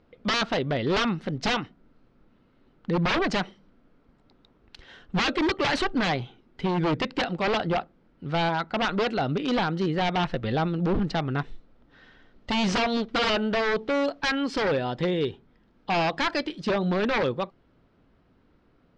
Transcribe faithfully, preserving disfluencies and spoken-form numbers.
ba phẩy bảy mươi lăm phần trăm đến bốn phần trăm. Với cái mức lãi suất này thì gửi tiết kiệm có lợi nhuận. Và các bạn biết là Mỹ làm gì ra ba phẩy bảy mươi lăm đến bốn phần trăm một năm. Thì dòng tiền đầu tư ăn sổi ở thì ở các cái thị trường mới nổi,